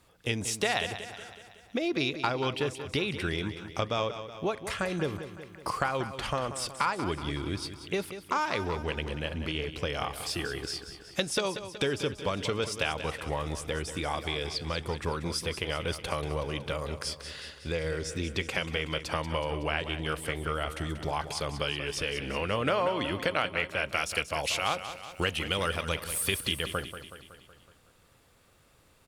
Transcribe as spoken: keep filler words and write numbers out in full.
Instead, maybe I will just daydream about what kind of crowd taunts I would use if I were winning an N B A playoff series. And so there's a bunch of established ones. There's the obvious Michael Jordan sticking out his tongue while he dunks. There's the Dikembe Mutombo wagging your finger after you block somebody to say, no, no, no, you cannot make that basketball shot. Reggie Miller had like fifty different